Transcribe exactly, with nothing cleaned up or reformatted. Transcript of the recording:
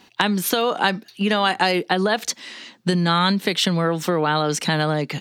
I'm so, I'm, you know, I, I left the nonfiction world for a while. I was kind of like,